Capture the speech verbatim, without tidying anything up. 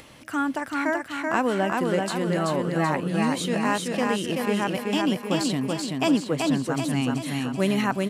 Contact, contact her. I would like to would let like you know that you, that you should ask Kelly if you have any questions, any questions, I'm saying. When you have